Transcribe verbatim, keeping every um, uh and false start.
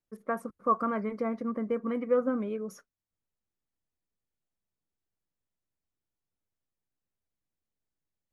Está sufocando a gente, a gente não tem tempo nem de ver os amigos.